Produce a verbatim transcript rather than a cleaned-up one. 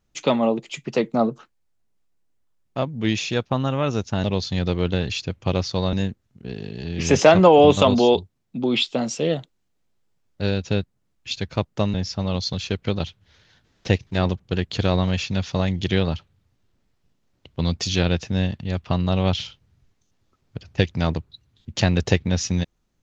üç kameralı küçük bir tekne alıp. Abi bu işi yapanlar var zaten olsun ya da böyle işte parası olan hani, İşte e, sen de o kaptanlar olsan bu olsun. bu iştense ya. Evet, evet, işte kaptanlı insanlar olsun şey yapıyorlar. Tekne alıp böyle kiralama işine falan giriyorlar. Bunun ticaretini yapanlar var. Böyle tekne alıp kendi teknesini